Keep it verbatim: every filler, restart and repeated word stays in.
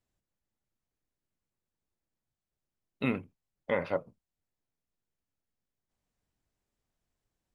อืมอ่าครับ